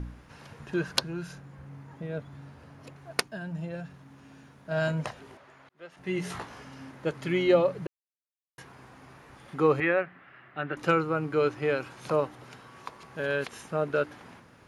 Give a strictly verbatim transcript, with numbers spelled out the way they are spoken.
two screws here and here, and this piece, the three uh, go here and the third one goes here, so uh, it's not that